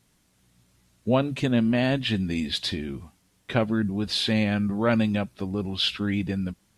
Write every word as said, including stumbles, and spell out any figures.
One can imagine these two, covered with sand, running up the little street in the